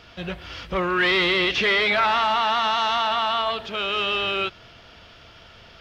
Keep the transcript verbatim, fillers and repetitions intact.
Reaching out to